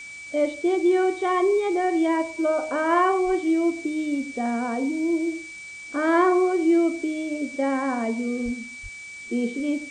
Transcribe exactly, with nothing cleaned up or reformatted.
Ještě dievča nedoriaslo a už ju pýtajú, a už ju pýtajú. Prišli